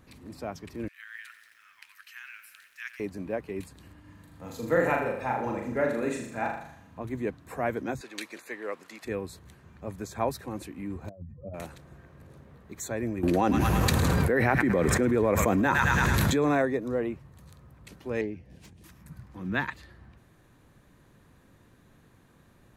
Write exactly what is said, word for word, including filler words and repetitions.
in Saskatoon area, uh, all over Canada for decades and decades. Uh, so I'm very happy that Pat won it. Congratulations, Pat. I'll give you a private message and we can figure out the details of this house concert you have uh, excitingly won. I'm very happy about it. It's going to be a lot of fun. Now, Jill and I are getting ready to play on that.